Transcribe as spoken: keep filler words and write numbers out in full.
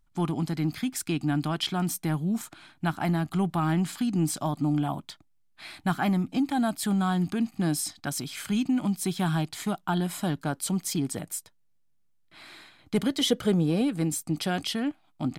wurde unter den Kriegsgegnern Deutschlands der Ruf nach einer globalen Friedensordnung laut. Nach einem internationalen Bündnis, das sich Frieden und Sicherheit für alle Völker zum Ziel setzt. Der britische Premier Winston Churchill und